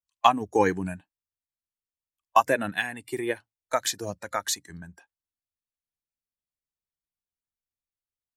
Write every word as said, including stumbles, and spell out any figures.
Anu Koivunen. Atenan äänikirja kaksituhattakaksikymmentä.